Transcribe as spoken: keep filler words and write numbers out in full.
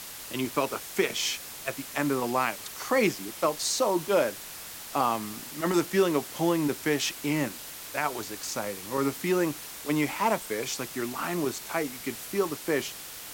and you felt a fish at the end of the line. It was crazy. It felt so good. Um, remember the feeling of pulling the fish in? That was exciting. Or the feeling when you had a fish, like your line was tight, you could feel the fish